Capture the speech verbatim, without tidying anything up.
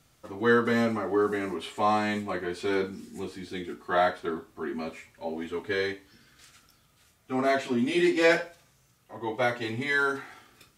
The wear band, my wear band was fine. Like I said, unless these things are cracked, they're pretty much always okay. Don't actually need it yet. I'll go back in here,